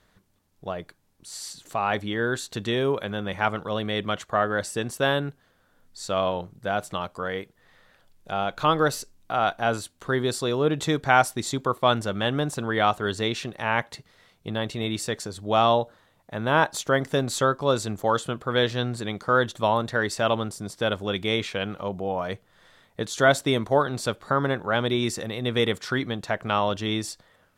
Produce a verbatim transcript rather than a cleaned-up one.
like five years to do, and then they haven't really made much progress since then. So that's not great. Uh, Congress, uh, as previously alluded to, passed the Superfunds Amendments and Reauthorization Act in nineteen eighty-six as well, and that strengthened CERCLA's enforcement provisions and encouraged voluntary settlements instead of litigation. Oh boy. It stressed the importance of permanent remedies and innovative treatment technologies,